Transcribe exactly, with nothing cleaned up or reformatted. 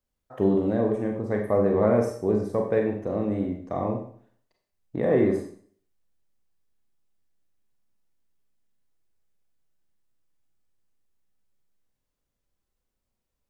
tudo, né? Hoje a gente consegue fazer várias coisas só perguntando e tal. E é isso.